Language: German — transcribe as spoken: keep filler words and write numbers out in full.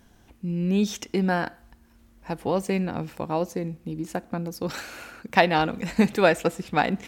nicht immer hervorsehen, aber voraussehen, nee, wie sagt man das so? Keine Ahnung, du weißt, was ich meine.